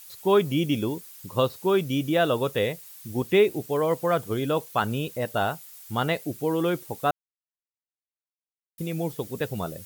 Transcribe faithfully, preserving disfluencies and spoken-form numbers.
কৈ দি দিলোঁ ঘচকৈ দি দিয়া লগতে গোটেই ওপৰৰ পৰা ধৰি লওক পানী এটা মানে ওপৰলৈ ফঁকা খিনি মোৰ চকুতে সোমালে